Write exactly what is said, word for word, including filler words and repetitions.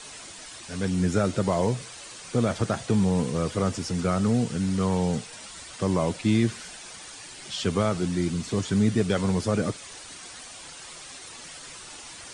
عمل النزال تبعه، طلع فتح تمه فرانسيس نغانو انه طلعوا كيف الشباب اللي من السوشيال ميديا بيعملوا مصاري اكثر